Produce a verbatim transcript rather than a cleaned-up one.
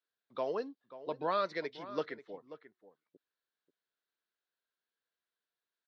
going, LeBron's going to keep looking for him.